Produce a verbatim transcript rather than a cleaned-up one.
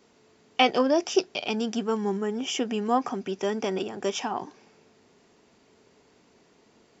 an older kid at any given moment should be more competent than a younger child